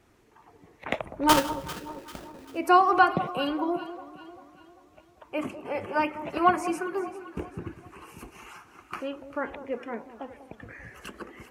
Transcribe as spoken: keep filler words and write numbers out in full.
Like, it's all about the angle. If, uh, like, you want to see something? Get pranked, get pranked. Okay.